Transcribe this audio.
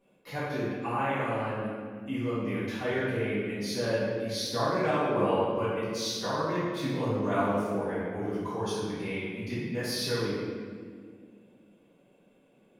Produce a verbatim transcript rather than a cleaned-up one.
kept an eye on Elam the entire game and said he started out well, but it started to unravel for him over the course of the game. He didn't necessarily